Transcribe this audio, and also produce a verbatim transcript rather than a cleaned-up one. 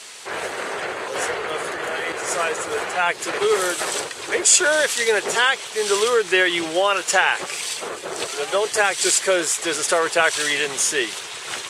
Decides to attack the leeward. Make sure if you're going to tack in the leeward there, you want to tack. Now, don't tack just because there's a starboard tacker you didn't see.